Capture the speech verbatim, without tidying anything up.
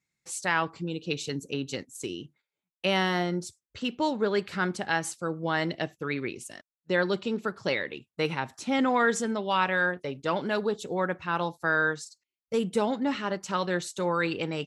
lifestyle communications agency. And people really come to us for one of three reasons. They're looking for clarity. They have ten oars in the water. They don't know which oar to paddle first. They don't know how to tell their story in a